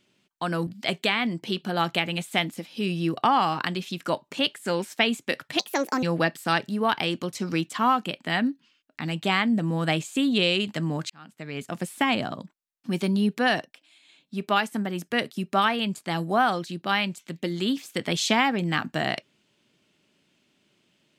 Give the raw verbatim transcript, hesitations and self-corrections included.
On a, again, people are getting a sense of who you are. And if you've got pixels, Facebook pixels on your website, you are able to retarget them. And again, the more they see you, the more chance there is of a sale. With a new book, you buy somebody's book, you buy into their world, you buy into the beliefs that they share in that book.